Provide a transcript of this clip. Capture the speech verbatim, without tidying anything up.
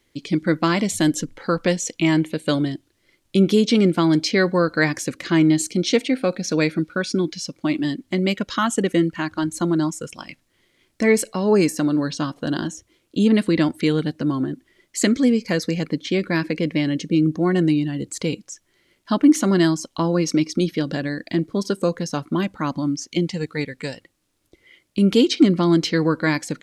It can provide a sense of purpose and fulfillment. Engaging in volunteer work or acts of kindness can shift your focus away from personal disappointment and make a positive impact on someone else's life. There is always someone worse off than us, even if we don't feel it at the moment, simply because we had the geographic advantage of being born in the United States. Helping someone else always makes me feel better and pulls the focus off my problems into the greater good. Engaging in volunteer work or acts of